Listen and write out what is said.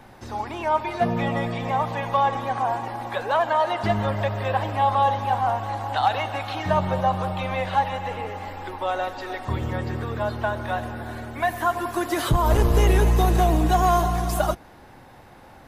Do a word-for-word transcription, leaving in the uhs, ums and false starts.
सोनिया भी लगणगियां फिर वालियां गल्लां नाल जदों टकराइयां वालियां तारे देखी लब लब किवें हरदे तू वाला चल कोइयां जदों रातां कर मैं सब कुछ हार तेरे उत्तों दऊंगा।